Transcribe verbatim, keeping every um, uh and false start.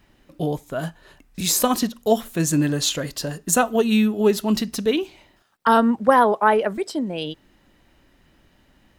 author. You started off as an illustrator. Is that what you always wanted to be? Um, well, I originally